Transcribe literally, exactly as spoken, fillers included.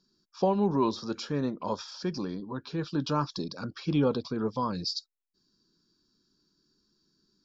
Formal rules for the training of Figli were carefully drafted and periodically revised.